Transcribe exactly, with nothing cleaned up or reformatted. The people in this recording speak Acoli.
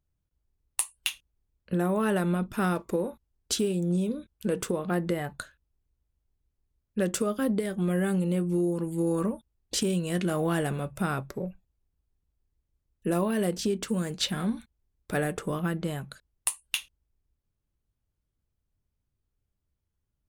Lawala ma papo tye inyim latwok adek. Latwok adek ma rangine buruburu tye inget lawala ma papo. Lawala tye tung acam pa latwok adek.